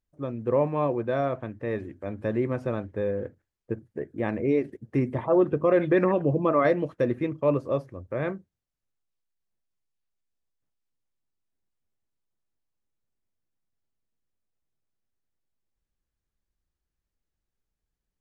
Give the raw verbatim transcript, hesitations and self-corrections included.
اصلا دراما وده فانتازي، فانت ليه مثلا ت... تت... يعني ايه ت... تحاول تقارن بينهم وهم نوعين مختلفين خالص اصلا، فاهم؟